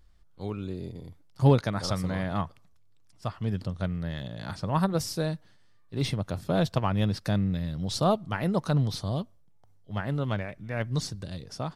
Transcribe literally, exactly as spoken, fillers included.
هو اللي هو اللي كان احسن اه صح. ميدلتون كان احسن واحد بس الاشي ما كفاش. طبعا يانس كان مصاب، مع انه كان مصاب ومع انه ما لعب نص الدقائق صح